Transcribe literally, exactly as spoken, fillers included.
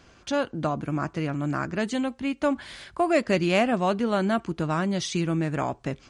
dobro materijalno nagrađenog pritom, koga je karijera vodila na putovanja širom Evrope,